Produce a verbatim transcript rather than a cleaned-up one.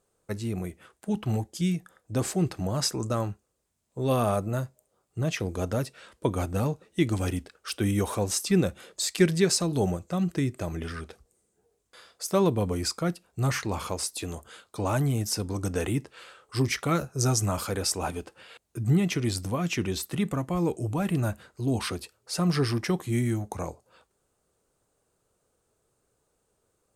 необходимый. Пуд муки, да фунт масла дам. Ладно. Начал гадать, погадал и говорит, что ее холстина в скирде солома там-то и там лежит. Стала баба искать, нашла холстину. Кланяется, благодарит, жучка за знахаря славит. Дня через два, через три пропала у барина лошадь, сам же жучок ее украл.